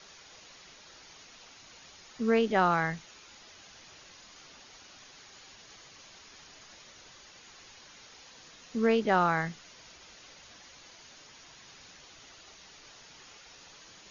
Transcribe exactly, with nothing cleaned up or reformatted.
Radar. Radar.